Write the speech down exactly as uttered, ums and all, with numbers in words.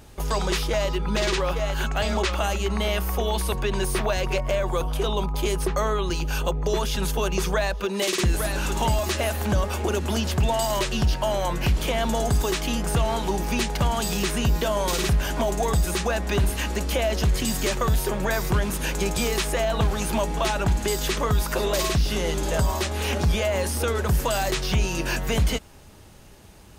From a shattered mirror, I'm a pioneer force up in the swagger era. Kill them kids early, abortions for these rapper niggas. Harv Hefner with a bleach blonde each arm, camo fatigues on, Louis Vuitton, Yeezy Dons. My words is weapons, the casualties get hearse and reverence. Your year salaries, my bottom bitch purse collection. Yeah, certified G, vintage.